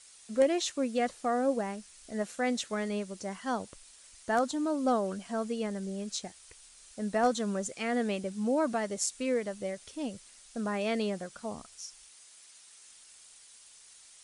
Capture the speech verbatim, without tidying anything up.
The British were yet far away, and the French were unable to help. Belgium alone held the enemy in check, and Belgium was animated more by the spirit of their king than by any other cause.